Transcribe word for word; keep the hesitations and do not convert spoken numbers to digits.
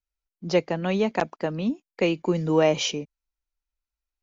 ja que no hi ha cap camí que hi condueixi.